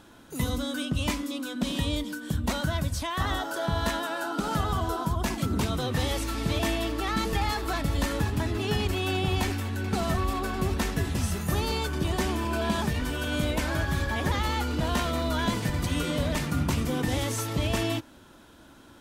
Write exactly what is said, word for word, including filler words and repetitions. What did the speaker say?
You're the beginning and the end of every chapter. Ooh, and you're the best thing I never knew I needed. Oh, so when you were here, I had no idea. You're the best thing.